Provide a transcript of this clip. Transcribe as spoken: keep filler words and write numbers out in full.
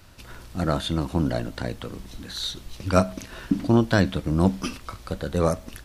表すのが本来のタイトルですが、このタイトルの書き方では